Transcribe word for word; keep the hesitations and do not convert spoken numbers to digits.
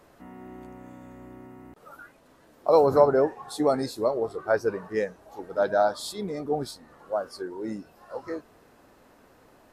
Hello， 我是老板刘，希望你喜欢我所拍摄的影片，祝福大家新年恭喜，万事如意。OK。